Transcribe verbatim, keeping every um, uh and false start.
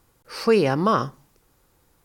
schema